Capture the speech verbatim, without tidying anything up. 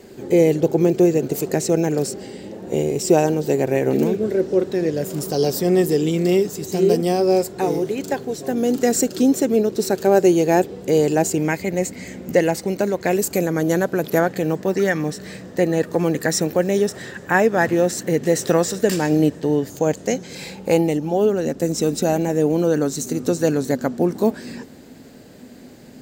el documento de identificación a los eh, ciudadanos de Guerrero, ¿no? ¿Hay algún reporte de las instalaciones del I N E, si están sí. dañadas? Ahorita, justamente hace quince minutos acaba de llegar eh, las imágenes de las juntas locales que en la mañana planteaba que no podíamos tener comunicación con ellos. Hay varios eh, destrozos de magnitud fuerte en el módulo de atención ciudadana de uno de los distritos de los de Acapulco.